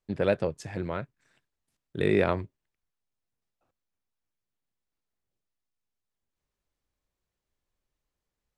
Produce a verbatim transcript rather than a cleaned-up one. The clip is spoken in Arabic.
ثلاثة واتسحل معاه؟ ليه يا عم؟